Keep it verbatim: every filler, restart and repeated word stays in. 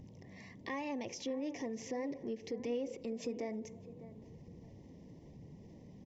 I am extremely concerned with today's incident.